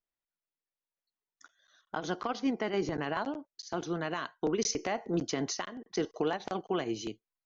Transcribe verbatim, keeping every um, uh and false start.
Als acords d'interès general se'ls donarà publicitat mitjançant circulars del Col·legi.